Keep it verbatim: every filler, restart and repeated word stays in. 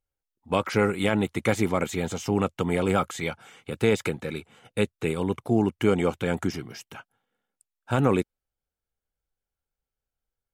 Butcher jännitti käsivarsiensa suunnattomia lihaksia ja teeskenteli, ettei ollut kuullut työnjohtajan kysymystä. Hän oli